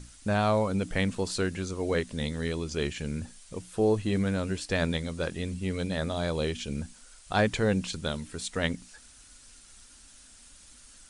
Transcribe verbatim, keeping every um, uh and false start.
Now, in the painful surges of awakening realization, of full human understanding of that inhuman annihilation, I turned to them for strength.